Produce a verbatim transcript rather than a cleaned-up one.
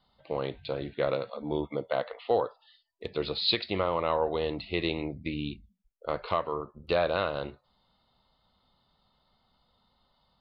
point, uh, you've got a, a movement back and forth. If there's a sixty mile an hour wind hitting the uh, cover dead on,